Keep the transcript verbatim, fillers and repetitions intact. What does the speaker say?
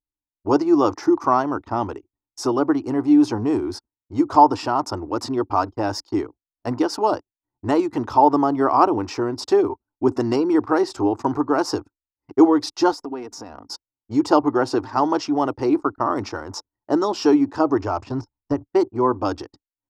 Whether you love true crime or comedy, celebrity interviews or news, you call the shots on what's in your podcast queue. And guess what? Now you can call them on your auto insurance too, with the Name Your Price tool from Progressive. It works just the way it sounds. You tell Progressive how much you want to pay for car insurance, and they'll show you coverage options that fit your budget.